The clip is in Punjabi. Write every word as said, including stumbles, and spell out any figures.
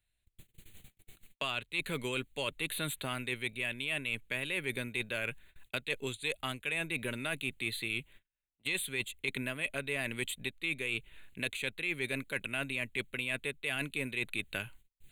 ਭਾਰਤੀ ਖਗੋਲ ਭੌਤਿਕ ਸੰਸਥਾਨ ਦੇ ਵਿਗਿਆਨੀਆਂ ਨੇ ਪਹਿਲੇ ਵਿਘਨ ਦੀ ਦਰ ਅਤੇ ਉਸਦੇ ਅੰਕੜਿਆਂ ਦੀ ਗਣਨਾ ਕੀਤੀ ਸੀ, ਜਿਸ ਵਿੱਚ ਇੱਕ ਨਵੇਂ ਅਧਿਐਨ ਵਿੱਚ ਦਿੱਤੀ ਗਈ ਨਕਸ਼ੱਤਰੀ ਵਿਘਨ ਘਟਨਾ ਦੀਆਂ ਟਿੱਪਣੀਆਂ 'ਤੇ ਧਿਆਨ ਕੇਂਦਰਿਤ ਕੀਤਾ।